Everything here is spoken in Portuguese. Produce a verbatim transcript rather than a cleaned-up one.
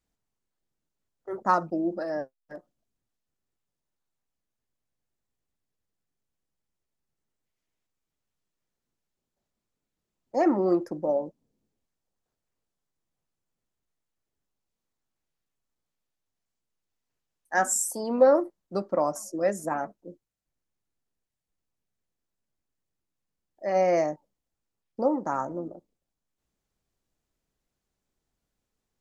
Um tabu, é. É muito bom. Acima do próximo, exato. É, não dá, não dá.